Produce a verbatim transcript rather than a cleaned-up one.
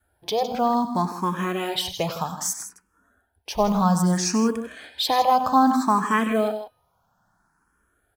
جبر را با خواهرش بخواست. چون حاضر شد، شرکان خواهر را